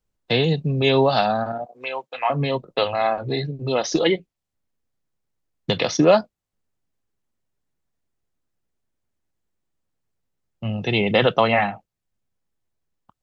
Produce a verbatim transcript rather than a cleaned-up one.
Thế Milk á hả? Milk nói Milk tưởng là cái Milk là sữa chứ, tưởng kẹo sữa. Ừ, thế thì đấy là tôi nha.